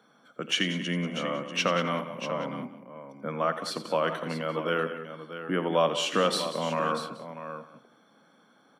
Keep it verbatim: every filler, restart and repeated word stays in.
a changing uh, China, China um, and lack of supply coming out of there. We have a lot of stress on our